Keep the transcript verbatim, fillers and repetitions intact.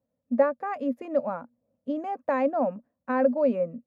ᱫᱟᱠᱟ ᱤᱥᱤᱱᱚᱜᱼᱟ, ᱤᱱᱟᱹ ᱛᱟᱭᱱᱚᱢ ᱟᱬᱜᱚᱭᱟᱹᱧ᱾